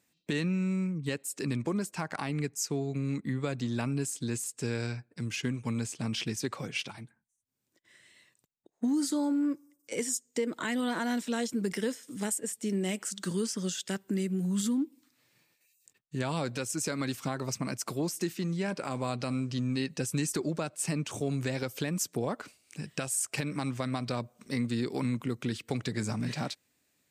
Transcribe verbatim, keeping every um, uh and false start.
bin jetzt in den Bundestag eingezogen über die Landesliste im schönen Bundesland Schleswig-Holstein. Husum ist dem einen oder anderen vielleicht ein Begriff. Was ist die nächstgrößere Stadt neben Husum? Ja, das ist ja immer die Frage, was man als groß definiert, aber dann die, das nächste Oberzentrum wäre Flensburg. Das kennt man, weil man da irgendwie unglücklich Punkte gesammelt hat.